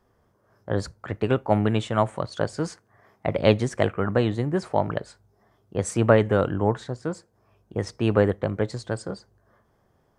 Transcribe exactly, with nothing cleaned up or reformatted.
That is, critical combination of stresses at edge is calculated by using these formulas: S C by the load stresses, S T by the temperature stresses,